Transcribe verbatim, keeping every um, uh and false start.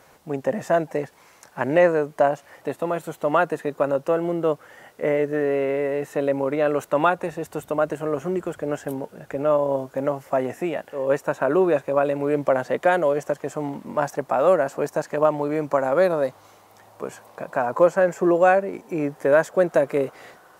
muy interesantes, anécdotas. Toma estos tomates que cuando todo el mundo eh, de, se le morían los tomates, estos tomates son los únicos que no, se, que no, que no fallecían. O estas alubias que valen muy bien para secano, o estas que son más trepadoras, o estas que van muy bien para verde. Pues cada cosa en su lugar y, y te das cuenta que